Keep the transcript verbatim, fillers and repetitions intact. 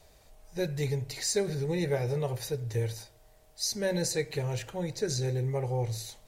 Dadeg n teksawt d win ibeɛden ɣef taddart, semman-as akka acku yettazzal lmal ɣur-s.